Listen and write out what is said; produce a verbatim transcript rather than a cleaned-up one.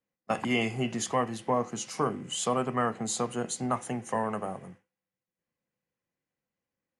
That year he described his work as true, solid American subjects, nothing foreign about them.